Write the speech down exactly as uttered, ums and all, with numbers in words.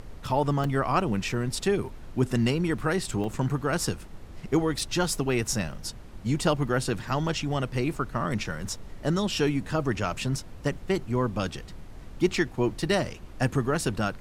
Call them on your auto insurance too, with the Name Your Price tool from Progressive. It works just the way it sounds. You tell Progressive how much you want to pay for car insurance, and they'll show you coverage options that fit your budget. Get your quote today at progressive dot